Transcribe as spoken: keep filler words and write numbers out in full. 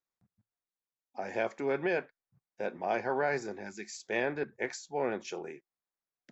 I have to admit that my horizon has expanded exponentially.